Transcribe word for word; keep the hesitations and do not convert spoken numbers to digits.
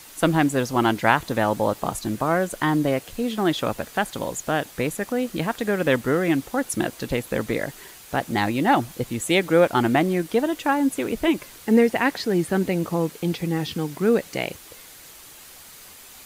Sometimes there's one on draft available at Boston bars, and they occasionally show up at festivals, but basically, you have to go to their brewery in Portsmouth to taste their beer. But now you know. If you see a Gruit on a menu, give it a try and see what you think. And there's actually something called International Gruit Day.